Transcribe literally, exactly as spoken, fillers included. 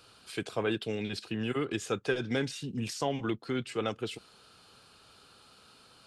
fait travailler ton esprit mieux et ça t'aide même s'il semble que tu as l'impression